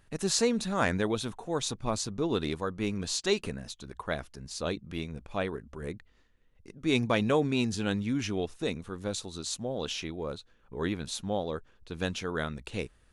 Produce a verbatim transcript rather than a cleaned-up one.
At the same time, there was of course a possibility of our being mistaken as to the craft in sight being the pirate brig, it being by no means an unusual thing for vessels as small as she was, or even smaller, to venture around the Cape.